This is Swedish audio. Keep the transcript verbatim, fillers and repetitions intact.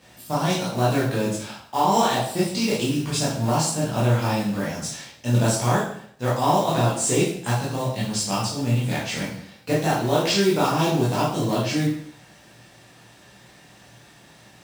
Fine leather goods, all at fifty to eighty percent less than other high-end brands. And the best part? They're all about safe, ethical, and responsible manufacturing. Get that luxury vibe without the luxury